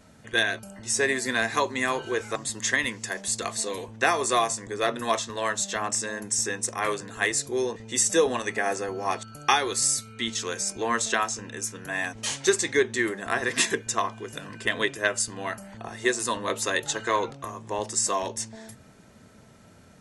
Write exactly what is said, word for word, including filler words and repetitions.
that he said he was gonna help me out with um, some training type stuff, so that was awesome because I've been watching Lawrence Johnson since I was in high school. He's still one of the guys I watch. I was speechless. Lawrence Johnson is the man. Just a good dude. I had a good talk with him. Can't wait to have some more. Uh, he has his own website. Check out uh, Vault Assault.